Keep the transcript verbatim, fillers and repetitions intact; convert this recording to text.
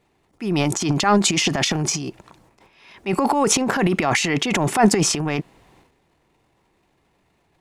避免紧张局势的升级。美国国务卿克里表示，这种犯罪行为